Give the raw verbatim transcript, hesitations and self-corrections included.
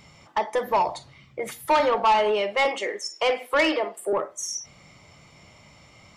at the vault is foiled by the Avengers and Freedom Force.